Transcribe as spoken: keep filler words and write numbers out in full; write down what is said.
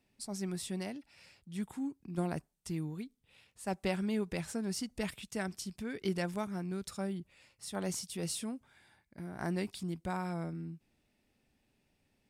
sens émotionnel. Du coup, dans la théorie, ça permet aux personnes aussi de percuter un petit peu et d'avoir un autre œil sur la situation, euh, un œil qui n'est pas... Euh,